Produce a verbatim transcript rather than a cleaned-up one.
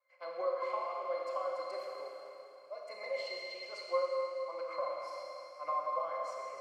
and work harder when times are difficult, that diminishes Jesus' work on the cross and our reliance in his